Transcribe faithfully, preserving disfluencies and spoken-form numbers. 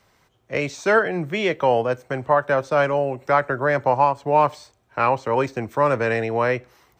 A certain vehicle that's been parked outside old Doctor Grandpa Hoff's house, or at least in front of it anyway,